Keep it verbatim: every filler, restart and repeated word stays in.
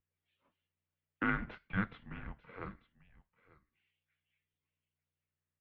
And get me a pen.